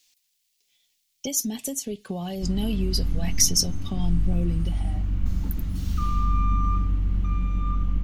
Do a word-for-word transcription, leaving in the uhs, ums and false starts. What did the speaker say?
This method requires no use of waxes or palm rolling the hair.